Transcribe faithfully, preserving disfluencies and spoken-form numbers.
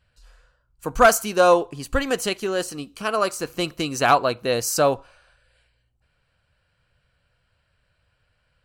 For Presti, though, he's pretty meticulous, and he kind of likes to think things out like this. So